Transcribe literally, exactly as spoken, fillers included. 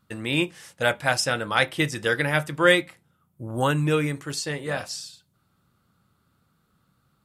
in me that I pass down to my kids that they're going to have to break? One million percent yes.